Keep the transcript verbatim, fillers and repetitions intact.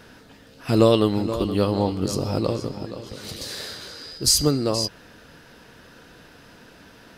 حلالمون کن یا امام رضا، حلالمون. بسم الله.